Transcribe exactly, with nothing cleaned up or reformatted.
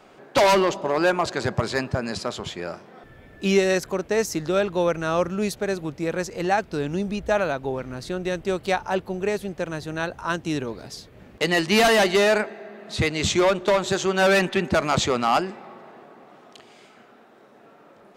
todos los problemas que se presentan en esta sociedad. Y de descortés tildó el gobernador Luis Pérez Gutiérrez el acto de no invitar a la gobernación de Antioquia al Congreso Internacional Antidrogas. En el día de ayer se inició entonces un evento internacional